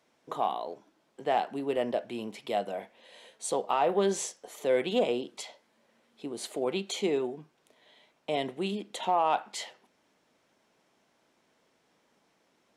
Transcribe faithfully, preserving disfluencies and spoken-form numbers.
call that we would end up being together. So I was thirty-eight, he was forty-two, and we talked